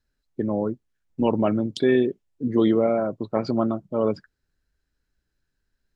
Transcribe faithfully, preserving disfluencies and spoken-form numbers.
que no voy. Normalmente yo iba pues cada semana, la verdad es